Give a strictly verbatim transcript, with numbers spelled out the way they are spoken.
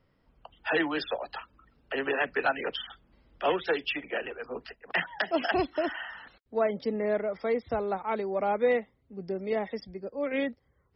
hay way socota ay bay habeen aniga tus bawsa ay jiri gaale ba moogtay waa injineer Faysal Cali Waraabe gudoomiyaha xisbiga U C I D